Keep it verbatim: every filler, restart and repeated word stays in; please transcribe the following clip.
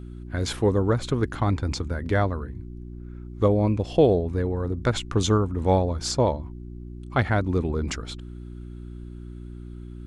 As for the rest of the contents of that gallery, though on the whole they were the best preserved of all I saw, I had little interest.